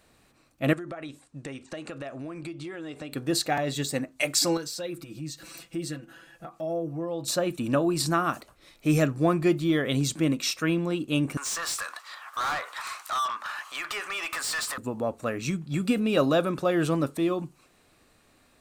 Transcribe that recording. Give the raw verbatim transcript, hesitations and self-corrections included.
And everybody, they think of that one good year and they think of this guy as just an excellent safety. He's he's an all-world safety. No, he's not. He had one good year and he's been extremely inconsistent, right? Um, you give me the consistent football players. You you give me eleven players on the field,